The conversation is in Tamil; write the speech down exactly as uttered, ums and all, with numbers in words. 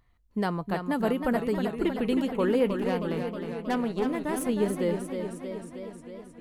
நம்ம கட்டின வரி பணத்தை எப்படி பிடுங்கி கொள்ளையடிக்கிறாங்களே, நம்ம என்னதான் செய்யறது?